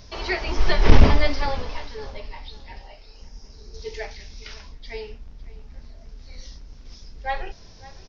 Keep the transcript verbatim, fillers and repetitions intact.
Sure things to, and then telling the captain that they can actually kind of like the director, you know, train, train, driver, driver.